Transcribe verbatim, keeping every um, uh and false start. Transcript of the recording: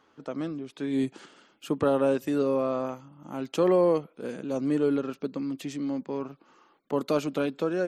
También yo estoy súper agradecido a, al Cholo, eh, le admiro y le respeto muchísimo por, por toda su trayectoria.